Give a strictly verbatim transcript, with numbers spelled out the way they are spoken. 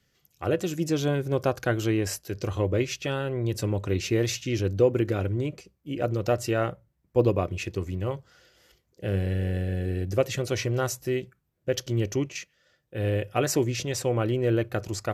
Ale też widzę, że w notatkach, że jest trochę obejścia, nieco mokrej sierści, że dobry garbnik i adnotacja, podoba mi się to wino. dwa tysiące osiemnasty, beczki nie czuć, ale są wiśnie, są maliny, lekka truskawka